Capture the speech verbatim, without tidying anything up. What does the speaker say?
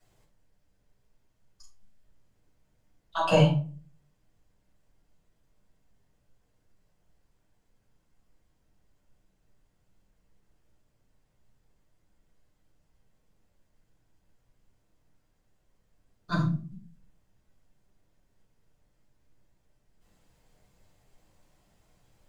Ok. Mm.